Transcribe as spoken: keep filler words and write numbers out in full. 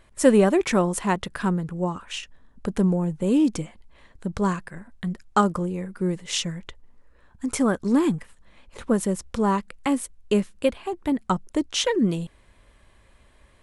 So the other trolls had to come and wash, but the more they did, the blacker and uglier grew the shirt, until at length it was as black as if it had been up the chimney.